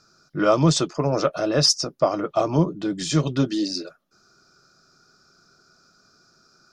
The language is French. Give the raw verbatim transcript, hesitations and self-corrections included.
Le hameau se prolonge à l'est par le hameau de Xuurdebise.